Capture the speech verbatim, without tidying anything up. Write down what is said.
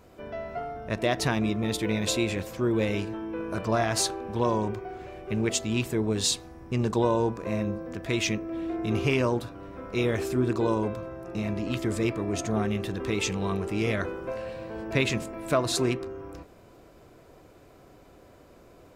At that time, he administered anesthesia through a, a glass globe in which the ether was in the globe, and the patient inhaled air through the globe, and the ether vapor was drawn into the patient along with the air. The patient fell asleep.